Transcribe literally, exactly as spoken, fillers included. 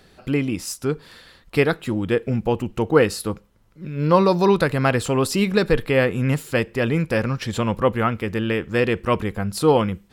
playlist che racchiude un po' tutto questo. Non l'ho voluta chiamare solo sigle perché in effetti all'interno ci sono proprio anche delle vere e proprie canzoni.